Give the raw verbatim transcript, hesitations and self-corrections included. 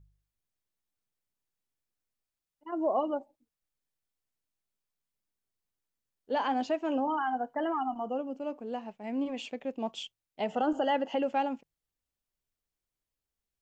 لعبوا اه بس. لا انا شايفه ان هو انا بتكلم على مدار البطوله كلها، فاهمني؟ مش فكره ماتش. يعني فرنسا لعبت حلو فعلا في